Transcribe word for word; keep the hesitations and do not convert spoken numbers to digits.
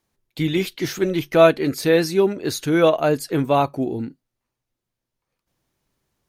Die Lichtgeschwindigkeit in Cäsium ist höher als im Vakuum.